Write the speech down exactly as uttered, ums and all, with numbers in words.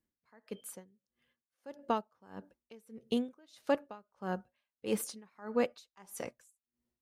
Parkinson Football Club is an English football club based in Harwich, Essex.